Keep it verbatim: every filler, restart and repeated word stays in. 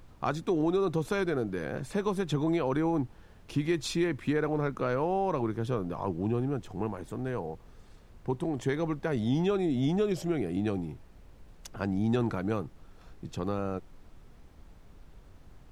아직도 오 년은 더 써야 되는데 새 것에 적응이 어려운 기계치의 비애라고는 할까요? 라고 이렇게 하셨는데 아, 오 년이면 정말 많이 썼네요. 보통 제가 볼 때 한 이 년이 이 년이 수명이야. 이 년이 한 이 년 가면 이 전화